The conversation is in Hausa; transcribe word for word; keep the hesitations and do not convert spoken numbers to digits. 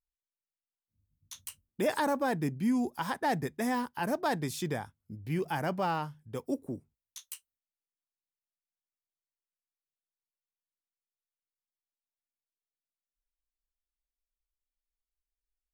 Ɗaya a raba da biyu a haɗa da ɗaya a raba da shida, biyu a raba da uku.